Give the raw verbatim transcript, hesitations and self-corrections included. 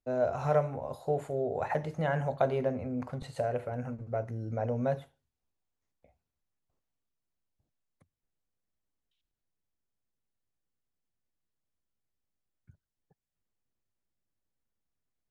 آه، هرم خوفو، حدثني عنه قليلا إن كنت تعرف عنه بعض المعلومات.